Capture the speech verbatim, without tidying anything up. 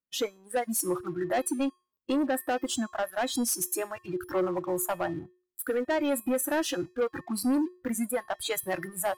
независимых наблюдателей и недостаточную прозрачность системы электронного голосования. В комментарии эс би эс Russian Петр Кузьмин, президент общественной организации